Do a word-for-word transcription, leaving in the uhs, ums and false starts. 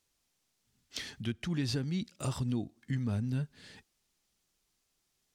De tous les amis, Arnaud Humann